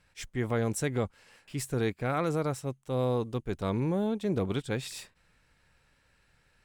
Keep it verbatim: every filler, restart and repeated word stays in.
śpiewającego historyka, ale zaraz o to dopytam. Dzień dobry, cześć.